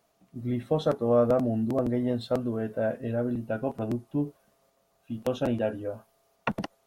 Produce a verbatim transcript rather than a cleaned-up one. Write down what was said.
Glifosatoa da munduan gehien saldu eta erabilitako produktu fitosanitarioa.